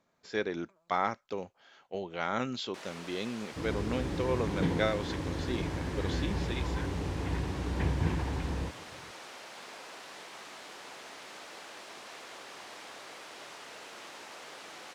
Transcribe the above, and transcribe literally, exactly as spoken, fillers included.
ser el pato o ganso también, pero no en todos los mercados se consigue, pero sí se dice.